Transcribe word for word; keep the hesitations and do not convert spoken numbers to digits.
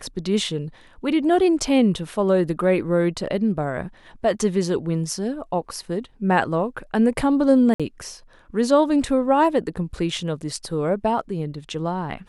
expedition, we did not intend to follow the Great Road to Edinburgh, but to visit Windsor, Oxford, Matlock and the Cumberland Lakes, resolving to arrive at the completion of this tour about the end of July.